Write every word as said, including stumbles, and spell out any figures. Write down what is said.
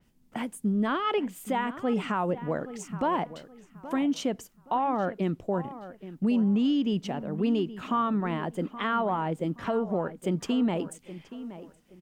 That's not exactly not how exactly it works, how but, it works. but friendships are important. are important. We need each other. We need, we need comrades and allies and cohorts and teammates. And teammates.